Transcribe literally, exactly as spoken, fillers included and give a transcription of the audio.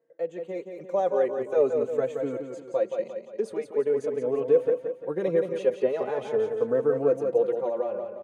Educate and collaborate with those in the fresh food supply chain. This week, we're doing something a little different. We're going to hear from Chef Daniel Asher from River and Woods in Boulder, Colorado.